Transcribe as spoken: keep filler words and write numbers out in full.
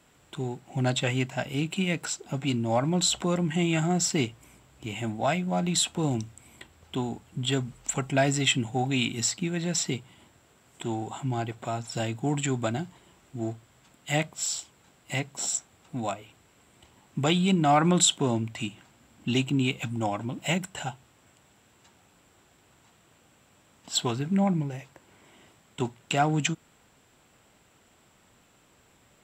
तो होना चाहिए था एक ही एक्स। अब ये नॉर्मल स्पर्म है, यहाँ से ये है वाई वाली स्पर्म। तो जब फर्टिलाइजेशन हो गई इसकी वजह से, तो हमारे पास जाइगोट जो बना वो एक्स एक्स वाई। भाई ये नॉर्मल स्पर्म थी लेकिन ये एबनॉर्मल एग था, दिस वाज एबनॉर्मल एग। तो क्या वो जो